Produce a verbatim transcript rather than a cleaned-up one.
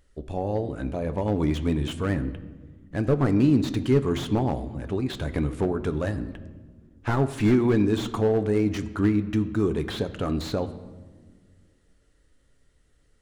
Paul, and I have always been his friend, and though my means to give are small, at least I can afford to lend. How few in this cold age of greed do good except on self